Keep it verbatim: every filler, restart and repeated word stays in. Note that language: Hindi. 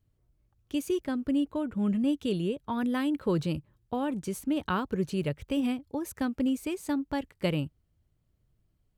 किसी कंपनी को ढूंढने के लिए ऑनलाइन खोजें और जिसमें आप रुचि रखते हैं उस कंपनी से संपर्क करें।